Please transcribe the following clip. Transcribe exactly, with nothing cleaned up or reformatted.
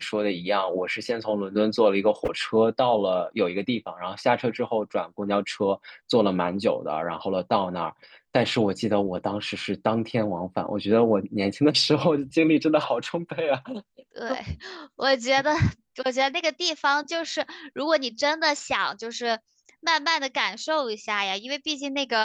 说的一样，我是先从伦敦坐了一个火车到了有一个地方，然后下车之后转公交车，坐了蛮久的，然后了到那儿。但是我记得我当时是当天往返，我觉得我年轻的时候精力真的好充沛啊。对，我觉得，我觉得那个地方就是，如果你真的想就是慢慢的感受一下呀，因为毕竟那个